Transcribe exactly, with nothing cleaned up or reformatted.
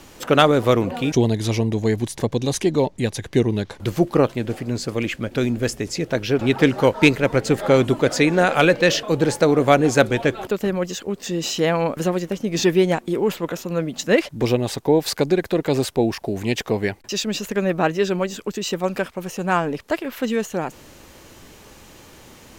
Doskonałe warunki. Członek zarządu województwa podlaskiego Jacek Piorunek. Dwukrotnie dofinansowaliśmy tę inwestycję, także nie tylko piękna placówka edukacyjna, ale też odrestaurowany zabytek. Tutaj młodzież uczy się w zawodzie technik żywienia i usług gastronomicznych. Bożena Sokołowska, dyrektorka zespołu szkół w Niedźkowie. Cieszymy się z tego najbardziej, że młodzież uczy się w warunkach profesjonalnych, tak jak wchodzi w restaurację.